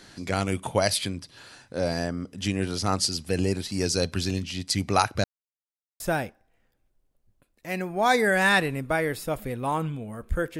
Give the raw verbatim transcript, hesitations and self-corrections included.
Ngannou questioned um, Junior Dos Santos' validity as a Brazilian Jiu-Jitsu black belt. Site. And while you're at it and buy yourself a lawnmower, purchase